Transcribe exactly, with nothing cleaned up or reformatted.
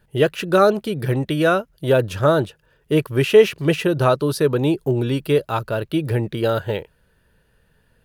यक्षगान की घंटियाँ या झांझ एक विशेष मिश्र धातु से बनी उंगली के आकार की घंटियाँ हैं।